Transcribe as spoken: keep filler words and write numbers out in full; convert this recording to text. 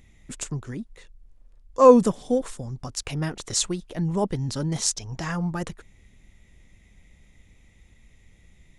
From Greek? Oh, the hawthorn buds came out this week, and robins are nesting down by the...